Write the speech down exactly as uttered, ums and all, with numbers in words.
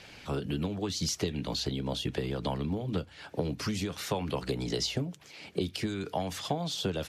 De nombreux systèmes d'enseignement supérieur dans le monde ont plusieurs formes d'organisation et que en France, la